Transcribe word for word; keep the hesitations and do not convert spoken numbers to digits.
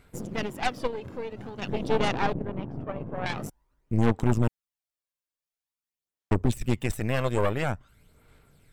That is absolutely critical that we do that over the next twenty-four hours. Νέο κρούσμα εντοπίστηκε και στη Νέα Νότια Ουαλία.